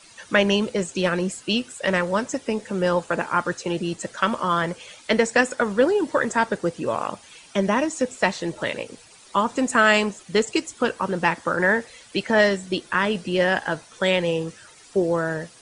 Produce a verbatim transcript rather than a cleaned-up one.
My name is Deani Speaks, and I want to thank Camille for the opportunity to come on and discuss a really important topic with you all, and that is succession planning. Oftentimes, this gets put on the back burner because the idea of planning for